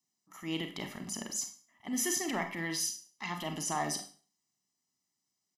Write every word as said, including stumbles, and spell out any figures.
creative differences. And assistant directors, I have to emphasize,